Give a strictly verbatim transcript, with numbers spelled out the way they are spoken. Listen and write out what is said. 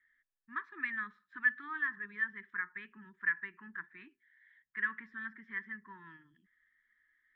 Más o menos, sobre todo las bebidas de frappé, como frappé con café, creo que son las que se hacen con,